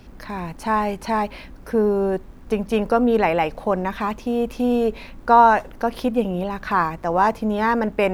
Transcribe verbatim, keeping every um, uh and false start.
ค่ะใช่ๆคือจริงๆก็มีหลายๆคนนะคะที่ที่ก็ก็คิดอย่างนี้แหละค่ะแต่ว่าทีเนี้ยมันเป็น